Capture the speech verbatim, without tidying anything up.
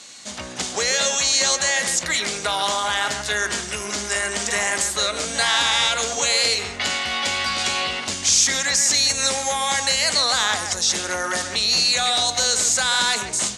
Well, we yelled and screamed all afternoon, then danced the night away. Should have seen the warning lights, I should have read me all the signs.